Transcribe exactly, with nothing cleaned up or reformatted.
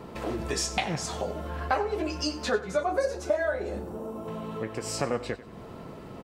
This asshole. I don't even eat turkeys. I'm a vegetarian. Wait to sell it to you.